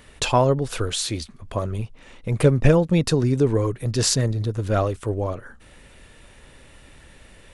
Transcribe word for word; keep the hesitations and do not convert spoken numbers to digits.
Tolerable thirst seized upon me, and compelled me to leave the road and descend into the valley for water.